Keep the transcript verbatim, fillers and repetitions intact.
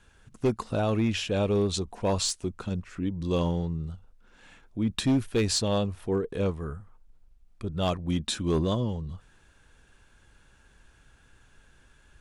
The cloudy shadows across the country blown, we two face on forever, but not we two alone.